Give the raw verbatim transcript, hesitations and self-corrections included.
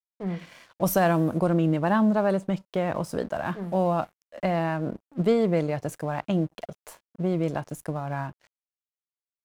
Mm. Och så är de, går de in i varandra väldigt mycket och så vidare. Mm. Och eh, vi vill ju att det ska vara enkelt. Vi vill att det ska vara